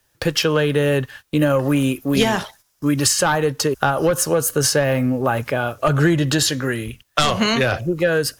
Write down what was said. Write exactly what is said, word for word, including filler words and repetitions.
capitulated. You know, we we yeah. we decided to uh, what's what's the saying, like uh, agree to disagree. Oh mm-hmm. yeah. He goes,